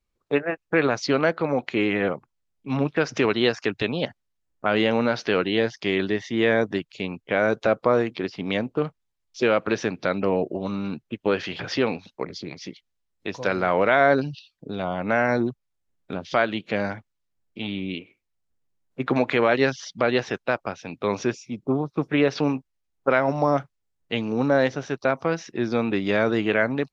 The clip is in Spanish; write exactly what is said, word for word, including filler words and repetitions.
Él relaciona como que muchas teorías que él tenía. Habían unas teorías que él decía de que en cada etapa de crecimiento se va presentando un tipo de fijación, por decirlo así. Está la Correcto. oral, la anal, la fálica y, y como que varias, varias etapas. Entonces, si tú sufrías un trauma en una de esas etapas, es donde ya de grande